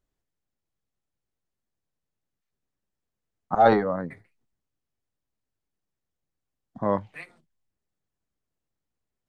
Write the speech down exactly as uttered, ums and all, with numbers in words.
ايوه ايوه. اه.